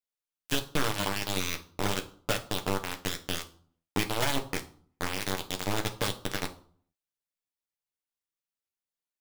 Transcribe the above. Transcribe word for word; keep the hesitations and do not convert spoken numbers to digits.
Just to remind you what special organization is, we belong to, right? In order for us to